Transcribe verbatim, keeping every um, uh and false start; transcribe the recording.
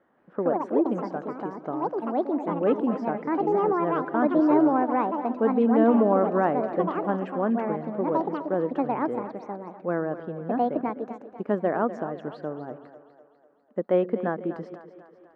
For what sleeping Socrates thought, and waking Socrates was never conscious of, would be no more of right than to punish one twin for what his brother twin did, whereof he knew nothing, because their outsides were so like, that they could not be distinguished.